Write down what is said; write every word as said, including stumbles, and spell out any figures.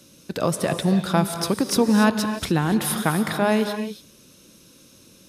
aus der Atomkraft zurückgezogen hat, plant Frankreich